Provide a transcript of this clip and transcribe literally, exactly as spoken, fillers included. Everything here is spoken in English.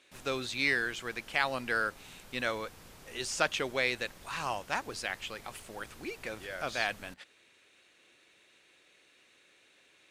those years where the calendar, you know, is such a way that, wow, that was actually a fourth week of, yes. of admin.